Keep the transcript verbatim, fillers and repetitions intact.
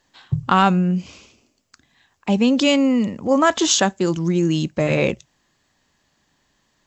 Um, I think in, well, not just Sheffield really, but